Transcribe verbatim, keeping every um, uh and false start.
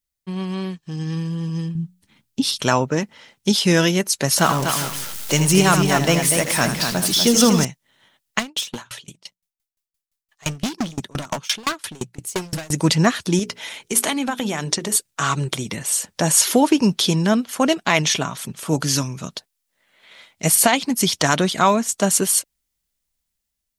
Mhm. Ich glaube, ich höre jetzt besser auf, denn Sie haben ja längst erkannt, was ich hier summe. Ein Schlaflied. Ein Wiegenlied oder auch Schlaflied bzw. Gute-Nacht-Lied ist eine Variante des Abendliedes, das vorwiegend Kindern vor dem Einschlafen vorgesungen wird. Es zeichnet sich dadurch aus, dass es